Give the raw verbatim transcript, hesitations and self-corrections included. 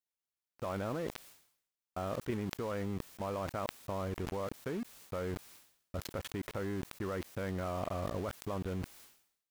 dynamic. Uh, I've been enjoying my life outside of work too, so especially co-curating uh, a West London